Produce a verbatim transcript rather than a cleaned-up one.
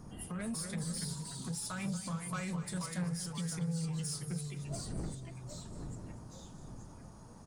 For instance, the sign for five just as easily means fifty.